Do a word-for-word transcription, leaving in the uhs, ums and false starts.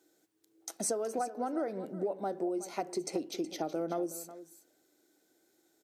So I was like wondering what my boys had to teach each other, and I was